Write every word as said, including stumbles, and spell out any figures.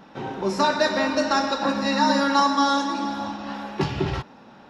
ਉਹ ਸਾਡੇ ਪਿੰਡ ਤੱਕ ਪੁੱਜਿਆ ਓ ਨਾ ਮਾਨੀ